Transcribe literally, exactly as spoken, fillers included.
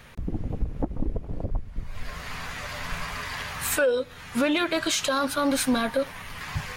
Phil, will you take a stance on this matter?